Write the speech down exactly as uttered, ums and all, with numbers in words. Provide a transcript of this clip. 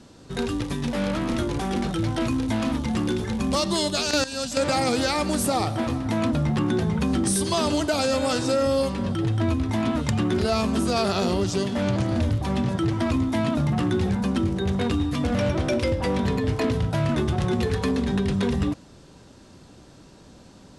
Ogun ka èèyàn ṣe dayọ̀ ya Musa. Súnmọ́ mú dayọ̀ mọ̀ ṣe o. Ya Musa o ṣe.